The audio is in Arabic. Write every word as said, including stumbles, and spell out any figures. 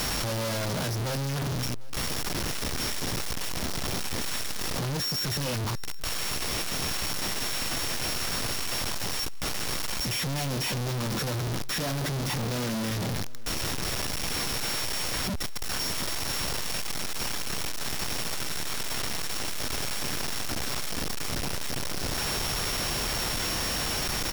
وأسبانيا ونصف السفينة الشمال بتحبهم في أماكن بتحبهم